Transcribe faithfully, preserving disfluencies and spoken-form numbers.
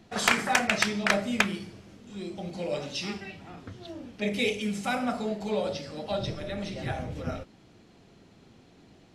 Sui farmaci innovativi eh, oncologici, perché il farmaco oncologico, oggi parliamoci chiaro, ora,